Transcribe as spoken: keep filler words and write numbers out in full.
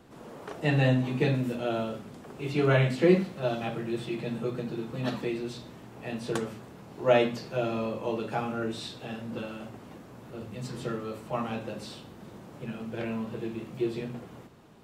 And then you can, uh, if you're writing straight uh, MapReduce, you can hook into the cleanup phases and sort of write uh, all the counters and uh, in some sort of a format that's, you know, better than what Hadoop gives you.